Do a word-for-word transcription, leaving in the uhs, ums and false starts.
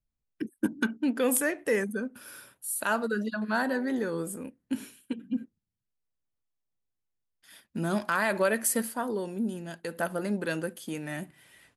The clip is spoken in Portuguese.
Com certeza. Sábado é um dia maravilhoso. Não, ai, agora que você falou, menina, eu tava lembrando aqui, né?